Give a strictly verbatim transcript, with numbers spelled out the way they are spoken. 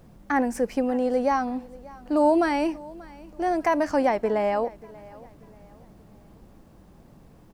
อ่านหนังสือพิมพ์วันนี้หรือยังรู้ไหมเรื่องการไปเขาใหญ่ไปแล้ว